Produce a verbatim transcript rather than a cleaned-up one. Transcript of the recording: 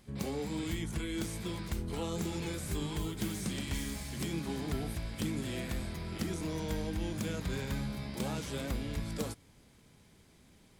Богу і Христу хвалу несуть усі. Він був, Він є і знову гляде, блажен, хто